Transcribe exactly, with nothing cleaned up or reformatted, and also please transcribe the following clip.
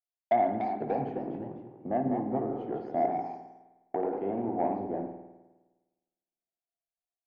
And eventually, men will notice your stance, whether game or ones against